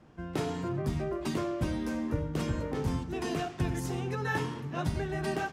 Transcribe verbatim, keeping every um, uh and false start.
Live it up every single night. Help me live it up.